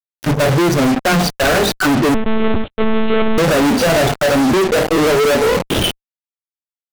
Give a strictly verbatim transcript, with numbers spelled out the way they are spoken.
supervisen tasques amb realitzades per un grup de col·laboradors.